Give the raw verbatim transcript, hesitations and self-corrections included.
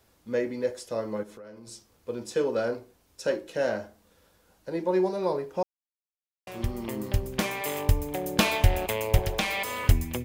Maybe next time, my friends. But until then, take care. Anybody want a lollipop?